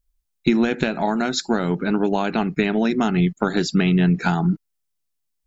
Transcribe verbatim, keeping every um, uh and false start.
He lived at Arnos Grove and relied on family money for his main income.